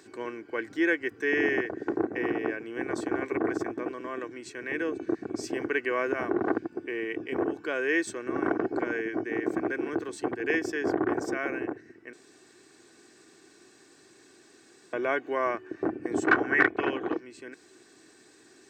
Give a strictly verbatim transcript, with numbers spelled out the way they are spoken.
Con cualquiera que esté eh, a nivel nacional representándonos a los misioneros, siempre que vaya eh, en busca de eso, ¿no? En busca de, de defender nuestros intereses, pensar en, en al agua en su momento, los misioneros